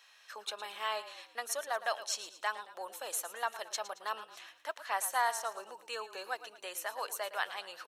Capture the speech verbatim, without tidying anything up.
không hai hai, năng suất lao động chỉ tăng bốn phẩy sáu mươi lăm phần trăm một năm, thấp khá xa so với mục tiêu kế hoạch kinh tế xã hội giai đoạn hai nghìn không